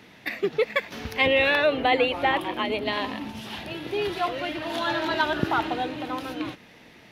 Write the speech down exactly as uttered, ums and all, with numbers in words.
Ano ang balita sa kanila? Hindi, hindi ako pwede kumuha ng malaki ng papagalit ka na ako na.